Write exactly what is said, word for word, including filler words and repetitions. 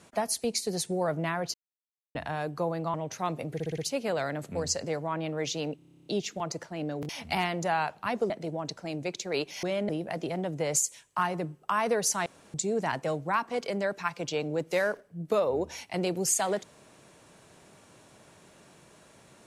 That speaks to this war of narrative uh, going on, Donald Trump in particular, and of course mm. the Iranian regime. Each want to claim a win. And uh, I believe that they want to claim victory. Win at the end of this, either either side will do that. They'll wrap it in their packaging with their bow, and they will sell it